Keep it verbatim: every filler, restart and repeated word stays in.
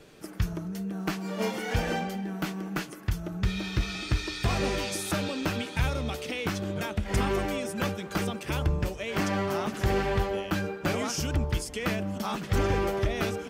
Someone let me out of my cage. Now time for me is nothing, cause I'm counting no age. I'm cool. No, you shouldn't be scared. I'm good at repairs.